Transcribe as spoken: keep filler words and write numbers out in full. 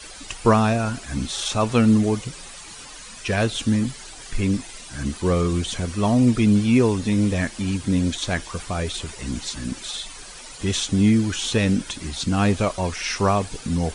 briar and southernwood, jasmine, pink, and rose have long been yielding their evening sacrifice of incense. This new scent is neither of shrub nor